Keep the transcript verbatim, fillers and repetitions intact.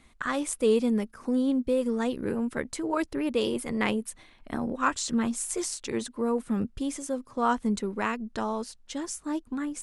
I stayed in the clean big light room for two or three days and nights and watched my sisters grow from pieces of cloth into rag dolls just like my